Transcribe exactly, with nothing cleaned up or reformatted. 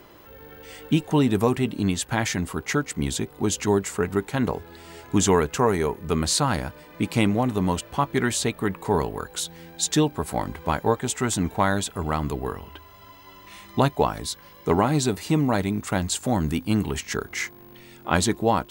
Equally devoted in his passion for church music was George Frederick Handel, whose oratorio, The Messiah, became one of the most popular sacred choral works, still performed by orchestras and choirs around the world. Likewise, the rise of hymn writing transformed the English church. Isaac Watts